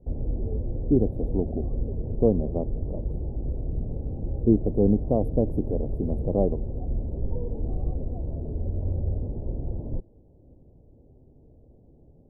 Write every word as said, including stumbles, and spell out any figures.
Yhdeksäs luku. Toinen rakkaus. Riittäkö nyt taas täksi kerraksi noista raivokkeita?